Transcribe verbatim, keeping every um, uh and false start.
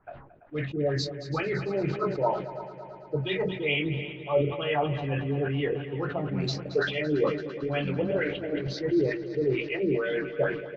which is when you're playing football, the biggest games are the playoffs and at the end of the year. So we're talking December, January, when the weather is going to city, city anywhere, it's like